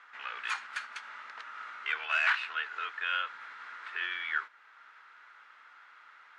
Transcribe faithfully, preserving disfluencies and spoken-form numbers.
loaded. It will actually hook up to your